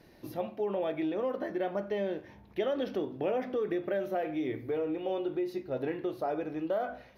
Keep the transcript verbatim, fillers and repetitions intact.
ಸಂಪೂರ್ಣವಾಗಿ ಇಲ್ಲಿ ನೀವು ನೋಡ್ತಾ ಇದ್ದೀರಾ. ಮತ್ತು ಕೆಲವೊಂದಿಷ್ಟು ಬಹಳಷ್ಟು ಡಿಫ್ರೆನ್ಸ್ ಆಗಿ ನಿಮ್ಮ ಒಂದು ಬೇಸಿಕ್ ಹದಿನೆಂಟು ಸಾವಿರದಿಂದ